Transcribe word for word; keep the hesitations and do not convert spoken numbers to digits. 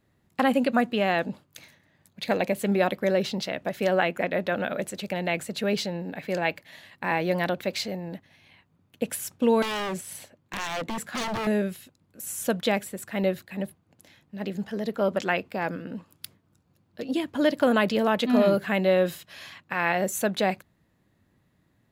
And I think it might be a, what you call like a symbiotic relationship. I feel like, I don't know, it's a chicken and egg situation. I feel like uh, young adult fiction explores uh, these kind of subjects, this kind of, kind of not even political, but like, um, yeah, political and ideological mm. kind of uh, subject